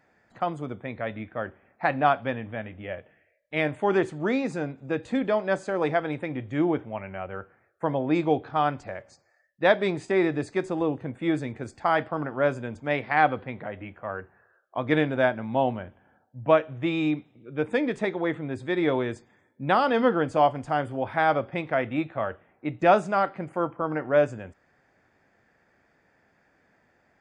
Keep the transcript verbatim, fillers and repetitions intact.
comes with a pink I D card had not been invented yet. And for this reason, the two don't necessarily have anything to do with one another from a legal context. That being stated, this gets a little confusing because Thai permanent residents may have a pink I D card. I'll get into that in a moment. But the, the thing to take away from this video is non-immigrants oftentimes will have a pink I D card. It does not confer permanent residence.